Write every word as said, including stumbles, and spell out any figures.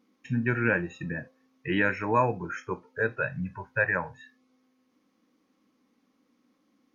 держали себя, и я желал бы, чтоб это не повторялось.